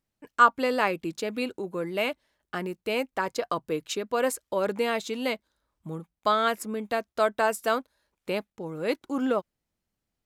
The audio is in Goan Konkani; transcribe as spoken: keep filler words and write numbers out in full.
आपलें लायटीचें बिल उगडलें आनी तें ताचे अपेक्षेपरस अर्दें आशिल्लें म्हूण पांच मिनटां तटास जावन तें पळयत उरलो.